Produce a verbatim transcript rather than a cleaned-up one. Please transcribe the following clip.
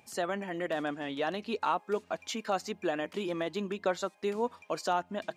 seven hundred M M है, यानी कि आप लोग अच्छी खासी प्लैनेटरी इमेजिंग भी कर सकते हो और साथ में